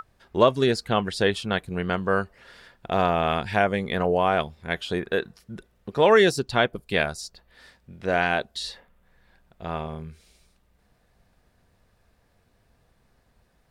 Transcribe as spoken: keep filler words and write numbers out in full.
Loveliest conversation I can remember uh, having in a while, actually. It, Gloria is a type of guest that um,